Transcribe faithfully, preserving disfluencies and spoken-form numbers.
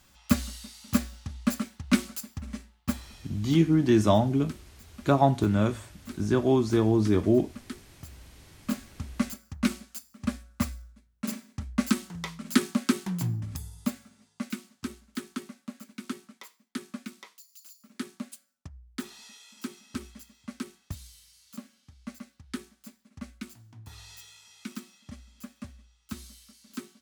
dix rue des Angles, quarante-neuf, zéro zéro zéro